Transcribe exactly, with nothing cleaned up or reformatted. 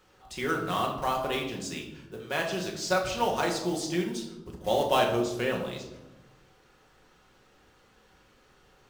to your nonprofit agency that matches exceptional high school students with qualified host families.